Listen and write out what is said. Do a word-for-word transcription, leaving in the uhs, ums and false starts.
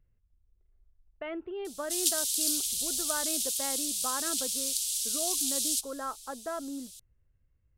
पैंतियें ब'रें दा किम बु़द्धवारें दपैह्‌री बारां बजे रोग नदी कोला अद्धा मील